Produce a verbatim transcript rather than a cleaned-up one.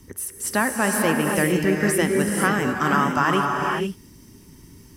Start by saving thirty-three percent with Prime on all body,